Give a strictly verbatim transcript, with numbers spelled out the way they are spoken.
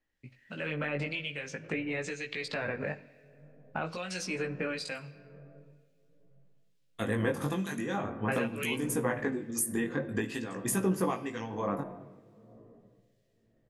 मतलब इमेजिन ही नहीं कर सकते कि ऐसे ऐसे ट्विस्ट आ रहा है। आप कौन सा सीजन पे हो इस टाइम? अरे मैं तो खत्म कर दिया। अच्छा मतलब पूरी। दो दिन से बैठ कर बस देख देखे जा रहा हूँ, इससे तुमसे बात नहीं कर रहा हूँ, हो रहा था।